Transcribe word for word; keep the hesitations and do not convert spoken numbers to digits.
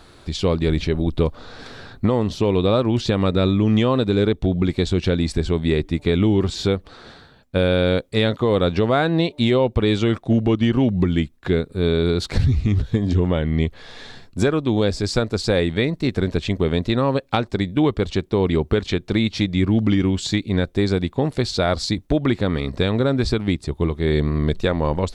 I soldi ha ricevuto non solo dalla Russia ma dall'Unione delle Repubbliche Socialiste Sovietiche, l'U R S S. Eh, e ancora Giovanni, io ho preso il cubo di Rublik, eh, scrive Giovanni. zero due sessantasei venti trentacinque ventinove, altri due percettori o percettrici di rubli russi in attesa di confessarsi pubblicamente. È un grande servizio quello che mettiamo a vostra